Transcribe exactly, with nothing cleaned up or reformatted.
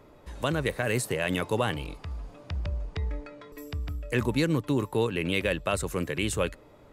Van a viajar este año a Kobani. El gobierno turco le niega el paso fronterizo al